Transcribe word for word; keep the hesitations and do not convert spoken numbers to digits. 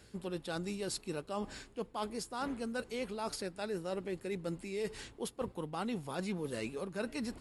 तोले चांदी या इसकी रकम जो पाकिस्तान के अंदर एक लाख सैंतालीस हज़ार रुपये करीब बनती है, उस पर कुर्बानी वाजिब हो जाएगी। और घर के जितने